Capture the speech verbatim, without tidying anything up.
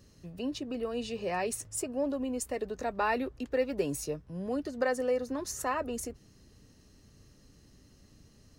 vinte bilhões de reais, segundo o Ministério do Trabalho e Previdência. Muitos brasileiros não sabem se